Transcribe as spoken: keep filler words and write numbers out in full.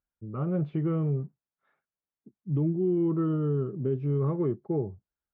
나는 지금 농구를 매주 하고 있고